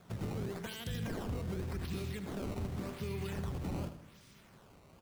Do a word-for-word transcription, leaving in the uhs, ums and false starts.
Looking for